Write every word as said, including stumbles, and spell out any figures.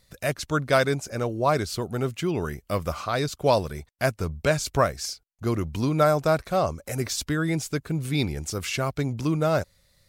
expert guidance, and a wide assortment of jewelry of the highest quality at the best price. Go to Blue Nile dot com and experience the convenience of shopping Blue Nile.